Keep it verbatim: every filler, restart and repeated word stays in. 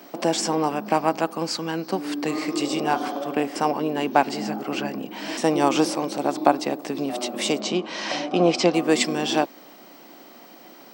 Też są nowe prawa dla konsumentów w tych dziedzinach, w których są oni najbardziej zagrożeni. Seniorzy są coraz bardziej aktywni w, w sieci i nie chcielibyśmy, że